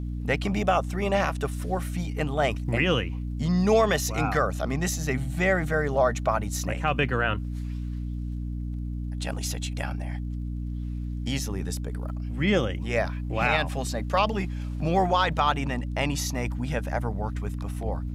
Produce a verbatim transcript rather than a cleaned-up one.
They can be about three and a half to four feet in length. Really? Enormous wow. in girth. I mean, this is a very, very large-bodied snake. Like how big around? I gently set you down there. Easily this big around. Really? Yeah. Wow. Handful snake. Probably more wide-bodied than any snake we have ever worked with before.